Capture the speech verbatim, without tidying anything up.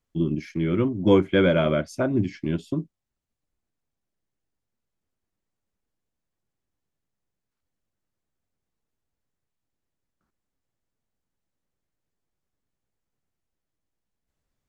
olduğunu düşünüyorum. Golf'le beraber. Sen ne düşünüyorsun?